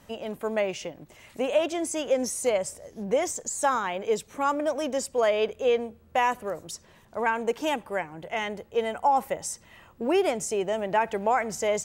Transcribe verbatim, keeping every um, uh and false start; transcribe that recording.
information. The agency insists this sign is prominently displayed in bathrooms, around the campground, and in an office. We didn't see them, and Doctor Martin says